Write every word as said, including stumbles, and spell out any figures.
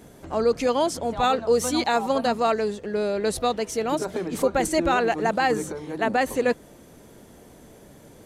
En l'occurrence, on parle aussi, avant d'avoir le, le, le sport d'excellence, il faut passer par la, la base. La base, c'est le